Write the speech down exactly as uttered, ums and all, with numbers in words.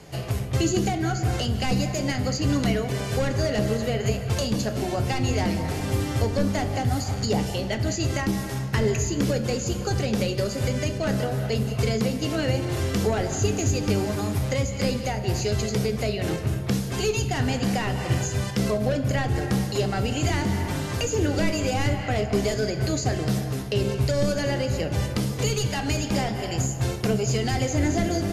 Visítanos en calle Tenango sin número, Puerto de la Cruz Verde, en Chapohuacán, Hidalgo. O contáctanos y agenda tu cita al cincuenta y cinco, treinta y dos, setenta y cuatro, veintitrés veintinueve o al siete siete uno, tres treinta, dieciocho setenta y uno. Clínica Médica Actris, con buen trato y amabilidad, es el lugar ideal para el cuidado de tu salud en toda la región. Clínica Médica Ángeles, profesionales en la salud